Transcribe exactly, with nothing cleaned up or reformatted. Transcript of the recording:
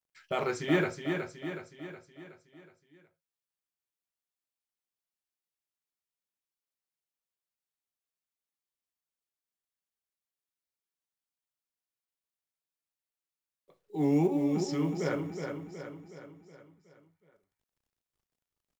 La recibiera, recibiera, recibiera, recibiera, recibiera, recibiera, recibiera. Uh, uh, súper, súper, súper.